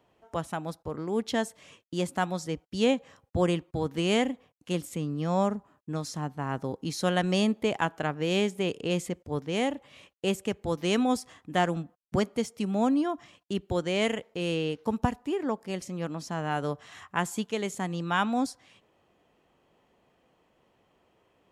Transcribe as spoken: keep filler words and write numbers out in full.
pasamos por luchas y estamos de pie por el poder que el Señor nos ha dado. Y solamente a través de ese poder es que podemos dar un buen testimonio y poder eh, compartir lo que el Señor nos ha dado. Así que les animamos